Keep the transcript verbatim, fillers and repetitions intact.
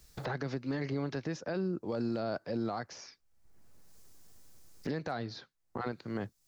حط حاجة في دماغي وانت تسأل ولا العكس؟ اللي انت عايزه. وانا تمام.